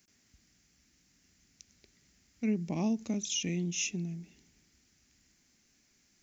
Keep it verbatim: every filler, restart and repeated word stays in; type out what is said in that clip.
рыбалка с женщинами